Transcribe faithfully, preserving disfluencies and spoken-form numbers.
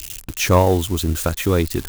Charles was infatuated.